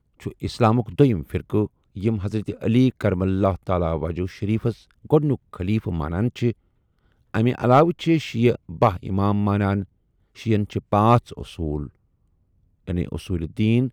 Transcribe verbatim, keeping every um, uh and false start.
چھُ اِسلامُک دویِم فِرقہٕ یِم حضرتِ علی کرم اللہ تعالی وجہہ شریفس گۅڈنیُک خلیفہٕ مانان چھِ اَمہِ علاوٕ چھِ شیعہ باہ اِمام مانان شیعین چھِ پانژھ اصوٗل یعنی اصول دین۔